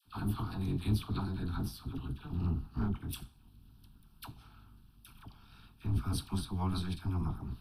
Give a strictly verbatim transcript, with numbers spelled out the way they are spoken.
einfach eine Gehirnzulassung den Hals zugedrückt hat. Mhm, möglich. Jedenfalls musste Walter sich dann machen.